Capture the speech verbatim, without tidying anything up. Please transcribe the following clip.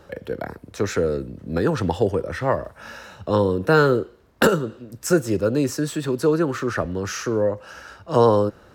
对吧？就是没有什么后悔的事儿。嗯，但自己的内心需求究竟是什么？是，呃，